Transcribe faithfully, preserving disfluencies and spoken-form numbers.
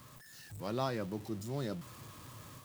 Voilà, il y a beaucoup de vent, il y a